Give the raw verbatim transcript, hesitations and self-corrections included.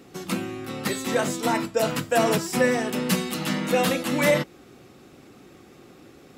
It's just like the fella said. Tell me quick.